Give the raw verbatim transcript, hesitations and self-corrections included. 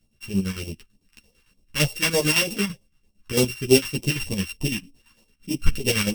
After America, goes to the execution of Pete. He took it out.